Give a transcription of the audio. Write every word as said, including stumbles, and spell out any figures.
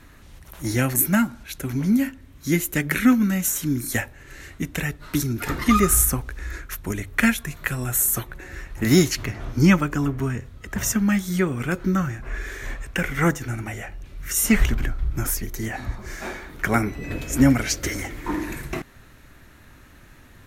Я узнал, что у меня есть огромная семья, и тропинка, и лесок, в поле каждый колосок, речка, небо голубое. Это все мое, родное. Это родина моя. Всех люблю на свете я. Клан, с днем рождения!